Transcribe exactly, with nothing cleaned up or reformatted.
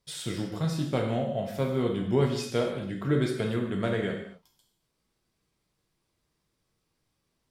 se joue principalement en faveur du Boavista et du club espagnol de Malaga.